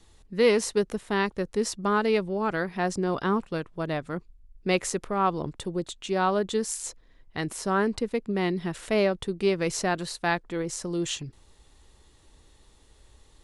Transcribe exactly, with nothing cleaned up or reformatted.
This, with the fact that this body of water has no outlet whatever, makes a problem to which geologists and scientific men have failed to give a satisfactory solution.